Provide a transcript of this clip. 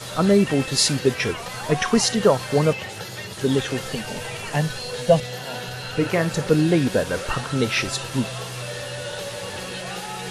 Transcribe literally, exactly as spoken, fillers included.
Unable to see the joke, I twisted off one of the little finger and thus began to belabor the pugnacious brute.